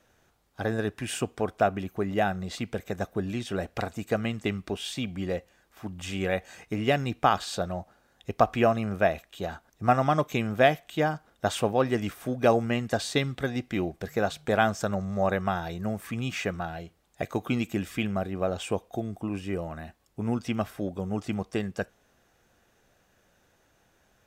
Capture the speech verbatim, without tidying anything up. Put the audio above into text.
a rendere più sopportabili quegli anni, sì, perché da quell'isola è praticamente impossibile fuggire e gli anni passano e Papillon invecchia. E mano a mano che invecchia la sua voglia di fuga aumenta sempre di più, perché la speranza non muore mai, non finisce mai. Ecco quindi che il film arriva alla sua conclusione. Un'ultima fuga, un ultimo tentativo.